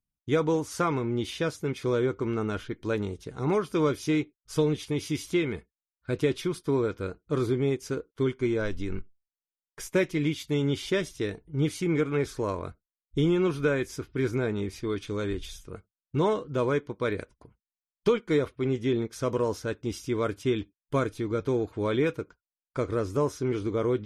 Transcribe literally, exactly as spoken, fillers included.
Я был самым несчастным человеком на нашей планете, а может и во всей Солнечной системе, хотя чувствовал это, разумеется, только я один. Кстати, личное несчастье не всемирная слава и не нуждается в признании всего человечества. Но давай по порядку. Только я в понедельник собрался отнести в артель партию готовых вуалеток, как раздался междугородний